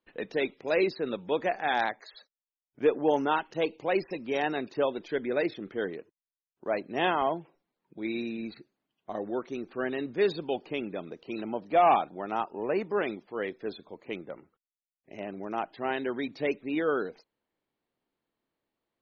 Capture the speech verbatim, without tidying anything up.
that take place in the book of Acts that will not take place again until the tribulation period. Right now, we are working for an invisible kingdom, the kingdom of God. We're not laboring for a physical kingdom, and we're not trying to retake the earth.